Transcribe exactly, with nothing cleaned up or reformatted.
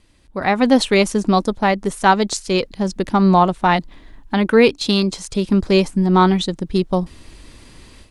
Wherever this race is multiplied, the savage state has become modified, and a great change has taken place in the manners of the people.